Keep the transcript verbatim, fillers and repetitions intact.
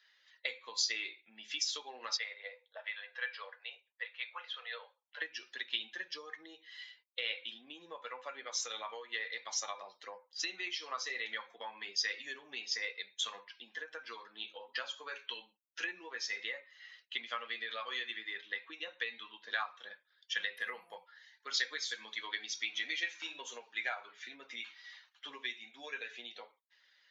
Ecco, se mi fisso con una serie, la vedo in tre giorni, perché quelli sono io, tre gio- perché in tre giorni è il minimo per non farmi passare la voglia e passare ad altro. Se invece una serie mi occupa un mese, io in un mese, sono in trenta giorni, ho già scoperto tre nuove serie che mi fanno venire la voglia di vederle, quindi appendo tutte le altre, cioè le interrompo. Forse questo è il motivo che mi spinge. Invece il film sono obbligato, il film ti, tu lo vedi in due ore ed hai finito.